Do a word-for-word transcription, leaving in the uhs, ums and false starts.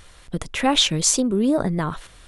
but the treasure seemed real enough.